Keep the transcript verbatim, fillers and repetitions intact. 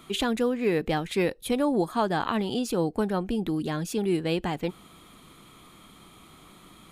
上周日表示，泉州五号的二零一九冠状病毒阳性率为百分。